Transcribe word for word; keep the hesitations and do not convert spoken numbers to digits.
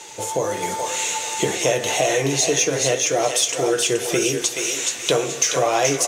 For you. Your head hangs as your head drops towards your feet. Don't try